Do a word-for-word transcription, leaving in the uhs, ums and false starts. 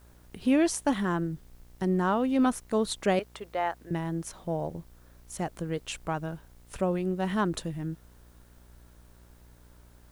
"Here is the ham, and now you must go straight to Dead Man's Hall," said the rich brother, throwing the ham to him.